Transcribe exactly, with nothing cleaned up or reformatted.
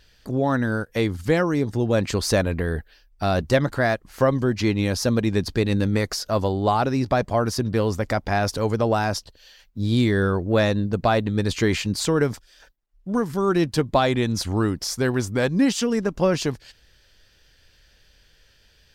Warner, a very influential senator, uh, Democrat from Virginia, somebody that's been in the mix of a lot of these bipartisan bills that got passed over the last year when the Biden administration sort of reverted to Biden's roots. There was the, initially the push of